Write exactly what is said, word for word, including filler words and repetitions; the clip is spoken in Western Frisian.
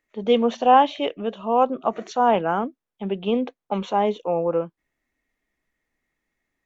De demonstraasje wurdt hâlden op it Saailân en begjint om seis oere.